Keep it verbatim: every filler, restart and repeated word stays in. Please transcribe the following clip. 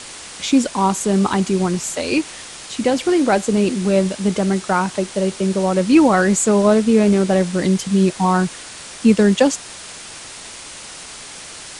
she's awesome, I do want to say. She does really resonate with the demographic that I think a lot of you are. So a lot of you I know that have written to me are either just